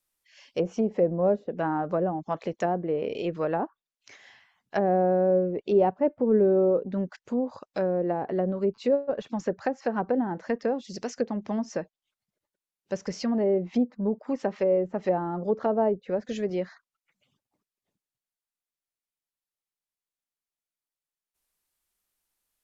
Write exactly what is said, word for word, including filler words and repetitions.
Et s'il fait moche, ben voilà, on rentre les tables et, et voilà. Euh, et après pour le donc pour euh, la, la nourriture, je pensais presque faire appel à un traiteur. Je sais pas ce que tu en penses, parce que si on est vite beaucoup, ça fait ça fait un gros travail. Tu vois ce que je veux dire?